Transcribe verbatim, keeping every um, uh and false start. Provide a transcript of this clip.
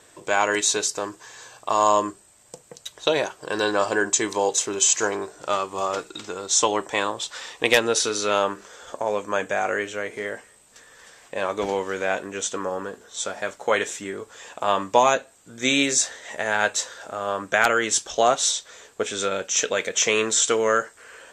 battery system. Um, so yeah, and then one hundred two volts for the string of uh, the solar panels. And again, this is um, all of my batteries right here, and I'll go over that in just a moment. So I have quite a few. Um, bought these at um, Batteries Plus, which is a ch like a chain store